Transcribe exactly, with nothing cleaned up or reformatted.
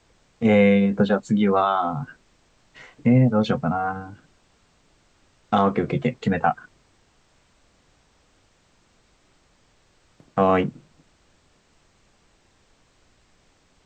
えーと、じゃあ次は、えー、どうしようかな。あ、オッケーオッケーオッケー、決めた。はーい。